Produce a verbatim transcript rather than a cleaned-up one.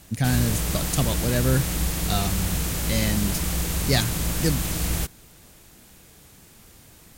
and kind of talk about whatever. Um, and yeah, the